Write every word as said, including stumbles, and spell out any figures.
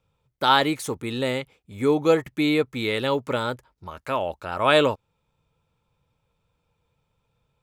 तारीख सोंपिल्लें योगर्ट पेय पियेल्या उपरांत म्हाका ओंकारो आयलो.